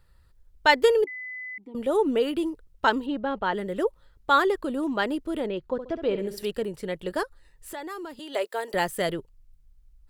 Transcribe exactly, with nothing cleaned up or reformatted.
పద్దెనిమిదవ శతాబ్దంలో మెయిడింగు పమ్హీబా పాలనలో పాలకులు మణిపూర్ అనే కొత్త పేరును స్వీకరించినట్లుగా సనామహి లైకాన్ రాశారు.